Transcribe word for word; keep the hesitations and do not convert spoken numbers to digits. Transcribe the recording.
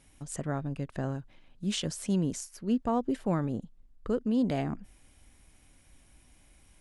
said Robin Goodfellow. "You shall see me sweep all before me. Put me down."